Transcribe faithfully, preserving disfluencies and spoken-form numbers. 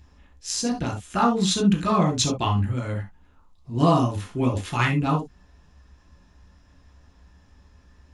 Set a thousand guards upon her. Love will find out